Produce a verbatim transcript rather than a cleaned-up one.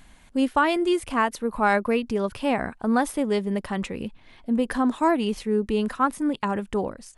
We find these cats require a great deal of care unless they live in the country, and become hardy through being constantly out of doors.